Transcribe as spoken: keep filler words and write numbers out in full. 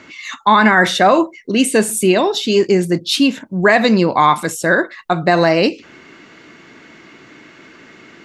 On our show, Lisa Seal, she is the Chief Revenue Officer of Belay.